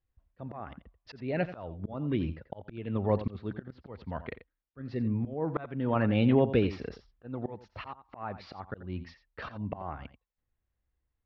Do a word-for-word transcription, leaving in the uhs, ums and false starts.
Combined, so the N F L, one league, albeit in the world's most lucrative sports market, brings in more revenue on an annual basis than the world's top five soccer leagues combined.